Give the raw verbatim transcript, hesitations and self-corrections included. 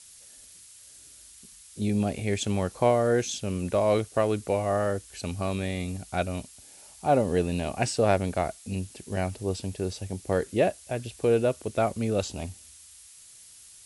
You might hear some more cars, some dogs probably bark, some humming. I don't, I don't really know. I still haven't gotten around to listening to the second part yet. I just put it up without me listening.